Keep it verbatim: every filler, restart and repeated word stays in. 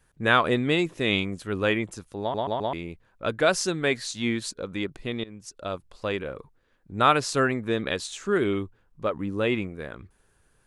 Now, in many things relating to philosophy, Augustine makes use of the opinions of Plato, not asserting them as true, but relating them.